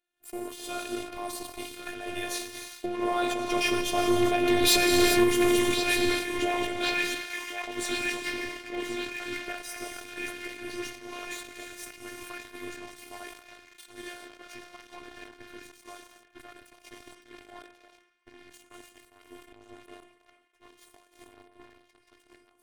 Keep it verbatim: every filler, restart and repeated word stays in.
For certainly pastors, people and ladies, all eyes on Joshua inside of the do the same with him, Joshua do the same with him, Joshua do the same. Obviously Joshua was the very best that his game was worse against when Franklin was last fight. So yeah, that's it back on him because it's like without a touch it was really wide. And he was supposed to be fighting in like a close fight, you know.